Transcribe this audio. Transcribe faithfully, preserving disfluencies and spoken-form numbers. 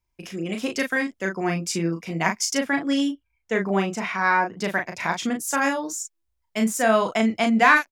communicate different. They're going to connect differently. They're going to have different attachment styles. And so, and, and that